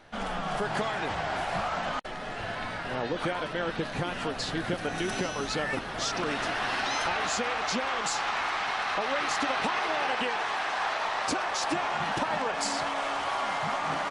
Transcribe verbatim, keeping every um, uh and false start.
for Carden. Now look out, American Conference. Here come the newcomers on the street. Isaiah Jones, a race to the pylon again. Touchdown, Pirates.